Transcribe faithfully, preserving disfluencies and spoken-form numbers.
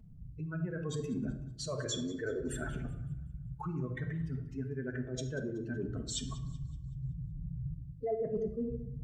In maniera positiva, so che sono in grado di farlo. Qui ho capito di avere la capacità di aiutare il prossimo. L'hai capito qui?